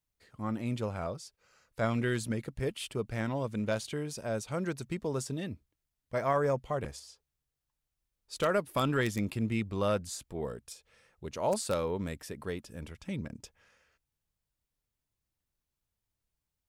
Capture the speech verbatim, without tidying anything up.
on Angel House, founders make a pitch to a panel of investors as hundreds of people listen in, by Ariel Pardis. Startup fundraising can be blood sport, which also makes it great entertainment.